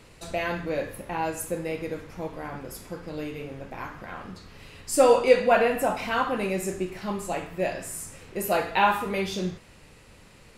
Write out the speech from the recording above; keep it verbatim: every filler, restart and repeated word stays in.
bandwidth as the negative program that's percolating in the background. So it, what ends up happening is it becomes like this. It's like affirmation,